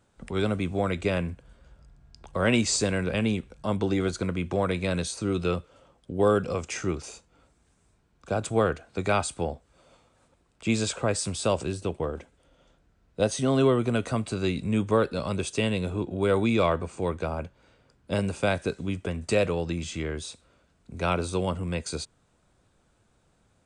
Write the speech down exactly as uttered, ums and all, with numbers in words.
we're going to be born again, or any sinner, any unbeliever is going to be born again, is through the word of truth. God's word, the gospel. Jesus Christ himself is the word. That's the only way we're going to come to the new birth, the understanding of who, where we are before God, and the fact that we've been dead all these years. God is the one who makes us